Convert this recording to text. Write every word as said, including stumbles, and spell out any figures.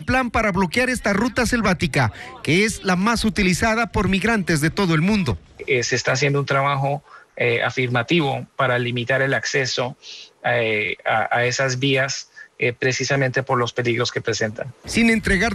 plan para bloquear esta ruta selvática, que es la más utilizada por migrantes de todo el mundo. Eh, se está haciendo un trabajo eh, afirmativo para limitar el acceso eh, a, a esas vías eh, precisamente por los peligros que presentan. Sin entregar